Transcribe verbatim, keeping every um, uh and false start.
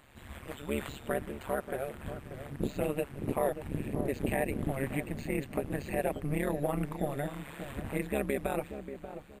is we've spread the tarp out so that the tarp is catty cornered. You can see he's putting his head up near one corner. He's going to be about a